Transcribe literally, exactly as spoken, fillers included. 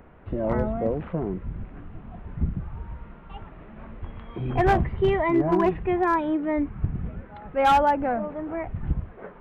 Showers both home. It looks cute, and yeah. The whiskers aren't even. They are Lego.